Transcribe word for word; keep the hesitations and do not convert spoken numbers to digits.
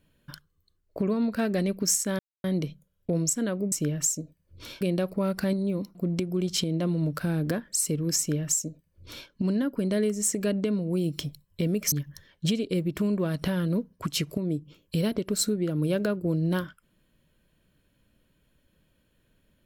Ku Lwomukaaga ne ku Ssande omusana gusiyasi genda kwaka nnyo ku diguli kyenda mu mukaaga Selusiyasi. Mu nnaku endala ezisigadde mu wiiki emikisa giri ebitundu ataano ku kikumi era tetusuubira muyaga gwonna.